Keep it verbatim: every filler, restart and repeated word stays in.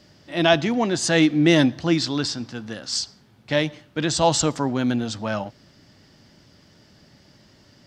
And I do want to say, men, please listen to this, okay? But it's also for women as well.